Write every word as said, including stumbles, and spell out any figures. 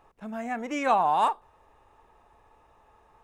ทำไมอ่ะไม่ดีหรอ